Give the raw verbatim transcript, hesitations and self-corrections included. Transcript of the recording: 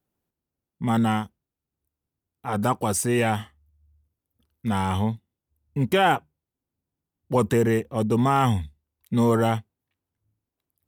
mana adakwasị ya n'ahụ. Nke a kpọtere ọdụm ahụ n'ụra